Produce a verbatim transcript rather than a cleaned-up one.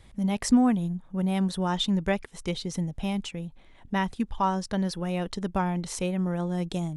The next morning, when Anne was washing the breakfast dishes in the pantry, Matthew paused on his way out to the barn to say to Marilla again,